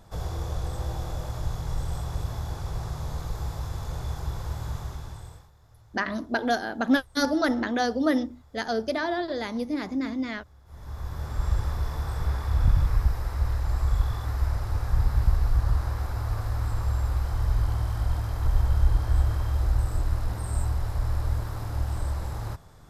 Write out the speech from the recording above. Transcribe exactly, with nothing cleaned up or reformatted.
bạn bạn đời bạn đời của mình bạn đời của mình là ừ cái đó đó là làm như thế nào thế nào thế nào.